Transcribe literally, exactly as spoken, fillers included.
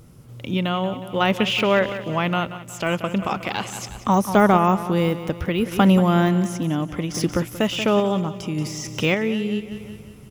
You know, life is short. Why not start a fucking podcast? I'll start off with the pretty funny ones, you know, pretty superficial, not too scary.